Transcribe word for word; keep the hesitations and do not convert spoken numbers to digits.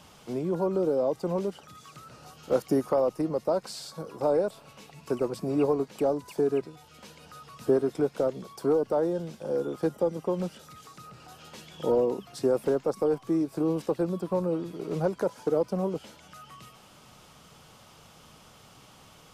níu holur eða átján holur eftir hvaða tíma dags það er. Til dæmis níu holur gjald fyrir, fyrir klukkan tvö á daginn er fimmtán hundruð krónur og síðan þrepast það upp í þrjú þúsund fimm hundruð krónur um helgar fyrir átján holur.